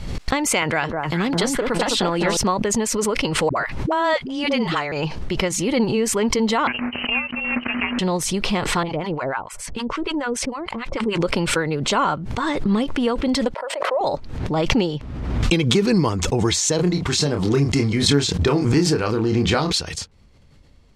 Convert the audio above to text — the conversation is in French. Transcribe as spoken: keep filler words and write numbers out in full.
I'm Sandra, and I'm just the professional your small business was looking for. But you didn't hire me because you didn't use LinkedIn Jobs. Professionals you can't find anywhere else, including those who aren't actively looking for a new job, but might be open to the perfect role, like me. In a given month, over seventy percent of LinkedIn users don't visit other leading job sites.